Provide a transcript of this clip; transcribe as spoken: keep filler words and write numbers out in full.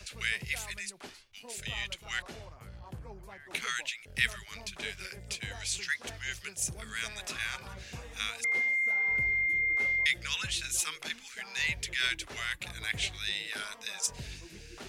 to where if it is possible for you to work from home, we're encouraging everyone to do that, to restrict movements around the town. Uh, acknowledge there's some people who need to go to work, and actually uh, there's